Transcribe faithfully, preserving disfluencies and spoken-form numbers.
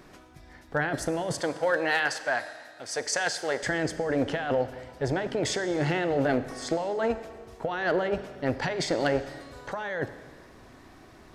Perhaps the most important aspect of successfully transporting cattle is making sure you handle them slowly, quietly, and patiently prior